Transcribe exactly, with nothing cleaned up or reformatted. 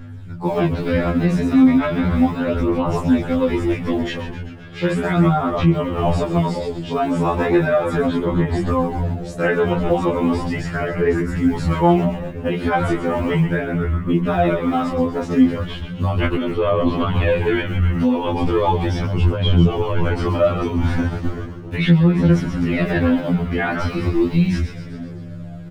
Komentuj a nezaznamenané moderátor vlastnej televíznej talkshow. Všestranná a činorodná osobnosť, člen zlatej generácie našich hokejistov, stredobod pozornosti s charakteristickým úsmevom, Richard Citron Linten, vítajú nás v podcaste Vykač. No ďakujem za rozvanie, neviem, dlho vám trvalo, keď sa už aj zavolali, tak som rád. Takže boli teraz priemerom piatich ľudí